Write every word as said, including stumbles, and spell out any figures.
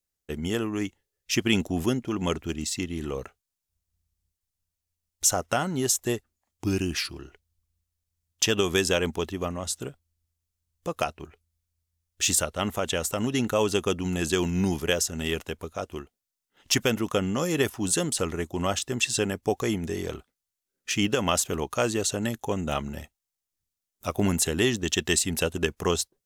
mielului și prin cuvântul mărturisirii lor. Satan este pârâșul. Ce dovezi are împotriva noastră? Păcatul. Și Satan face asta nu din cauza că Dumnezeu nu vrea să ne ierte păcatul, ci pentru că noi refuzăm să-l recunoaștem și să ne pocăim de el. Și îi dăm astfel ocazia să ne condamne. Acum înțelegi de ce te simți atât de prost